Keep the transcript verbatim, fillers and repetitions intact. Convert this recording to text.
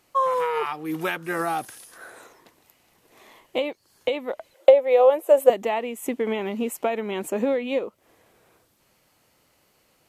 Ah, we webbed her up. A Avery, Avery Owen says that Daddy's Superman and he's Spider-Man, so who are you?